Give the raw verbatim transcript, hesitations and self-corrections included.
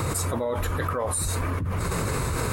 about across.